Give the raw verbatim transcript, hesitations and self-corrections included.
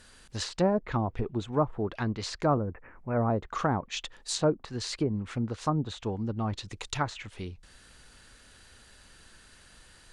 The stair carpet was ruffled and discoloured where I had crouched, soaked to the skin from the thunderstorm the night of the catastrophe.